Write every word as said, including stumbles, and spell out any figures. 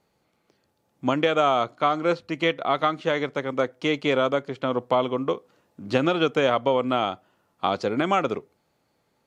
ಮಂಡ್ಯದ Congress ticket ಆಕಾಂಕ್ಷಿಯಾಗಿರ್ತಕ್ಕಂಥ K K Radhakrishna ಅವರು ಪಾಲ್ಗೊಂಡು ಜನರ ಜೊತೆ ಹಬ್ಬವನ್ನು ಆಚರಣೆ ಮಾಡಿದರು.